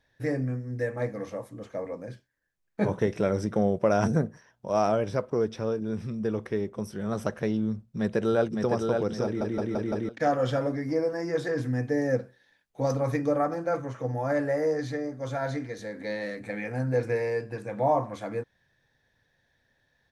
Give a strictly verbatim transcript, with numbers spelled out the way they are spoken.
de, de Microsoft, los cabrones. Ok, claro, así como para haberse aprovechado del- de lo que construyeron hasta acá y meterle algo más Meterle para al, poder salir. meterle al- al- al- Claro, o sea, lo que quieren ellos es meter cuatro o cinco herramientas, pues como L S, cosas así, que, se, que, que vienen desde, desde Born, o sea,